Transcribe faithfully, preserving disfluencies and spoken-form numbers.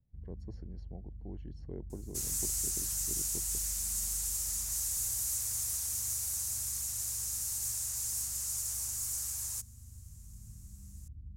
процессы не смогут получить в свое пользование большее количество ресурсов.